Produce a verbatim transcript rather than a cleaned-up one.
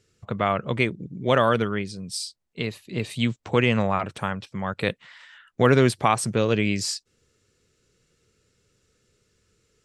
about, okay, what are the reasons? If if you've put in a lot of time to the market, what are those possibilities